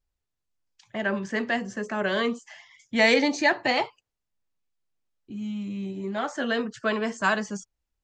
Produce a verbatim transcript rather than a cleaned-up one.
Era sempre perto dos restaurantes. E aí a gente ia a pé. E, nossa, eu lembro, tipo, aniversário, essas